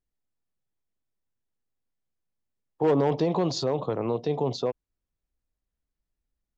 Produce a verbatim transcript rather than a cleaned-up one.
Pô, não tem condição, cara, não tem condição.